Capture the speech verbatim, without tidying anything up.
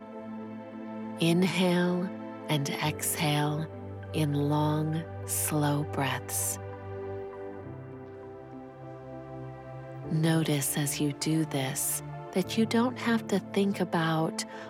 Inhale and exhale in long, slow breaths. Notice as you do this that you don't have to think about